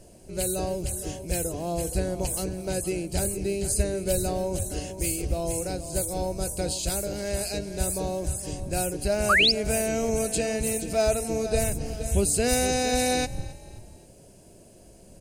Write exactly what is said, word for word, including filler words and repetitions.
ولو مرآت محمدی تندیس ولو میبارد ز قامت شرع انما در تعریف او چنین فرموده حسین